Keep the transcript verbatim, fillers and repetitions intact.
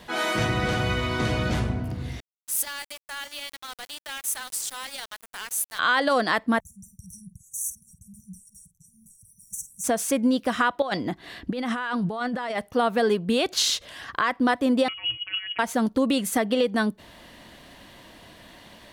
Sa detalye ng mga balita sa Australia, matataas na alon at mat sa Sydney kahapon. Binaha ang Bondi at Clovelly Beach at matindi ang pasang tubig sa gilid ng